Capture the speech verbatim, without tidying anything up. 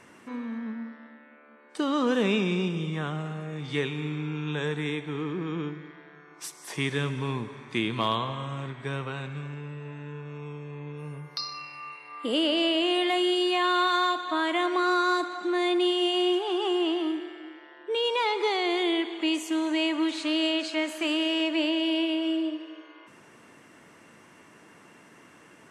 ತೋರಯ್ಯ ಎಲ್ಲರಿಗೂ ಸ್ಥಿರ ಮುಕ್ತಿ ಮಾರ್ಗವನು. ಏಳಯ್ಯ ಪರಮಾತ್ಮನೇ ನಿನಗರ್ಪಿಸುವೆವು ಶೇಷ ಸೇವೆ.